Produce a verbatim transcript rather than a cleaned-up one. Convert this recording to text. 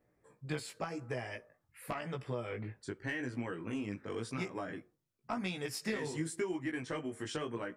despite that, find the plug. Japan is more lenient though. It's not yeah, like I mean, it's still it's, you still will get in trouble for sure, but like